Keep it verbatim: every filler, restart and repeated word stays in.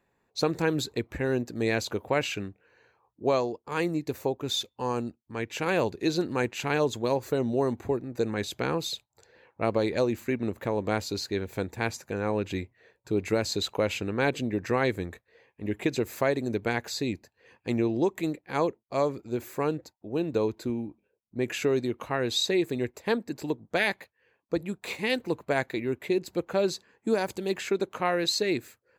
Sometimes a parent may ask a question, well, I need to focus on my child. Isn't my child's welfare more important than my spouse? Rabbi Eli Friedman of Calabasas gave a fantastic analogy to address this question. Imagine you're driving and your kids are fighting in the back seat and you're looking out of the front window to make sure that your car is safe and you're tempted to look back, but you can't look back at your kids because you have to make sure the car is safe.